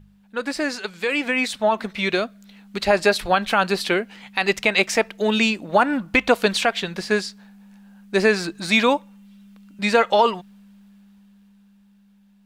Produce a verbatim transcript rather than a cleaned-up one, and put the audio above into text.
Now this is a very very small computer which has just one transistor, and it can accept only one bit of instruction. This is this is zero. These are all